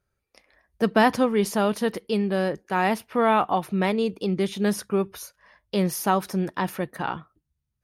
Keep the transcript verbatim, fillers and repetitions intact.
The battle resulted in the diaspora of many indigenous groups in southern Africa.